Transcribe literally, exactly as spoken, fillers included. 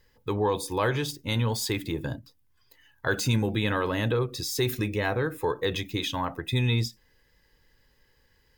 the world's largest annual safety event. Our team will be in Orlando to safely gather for educational opportunities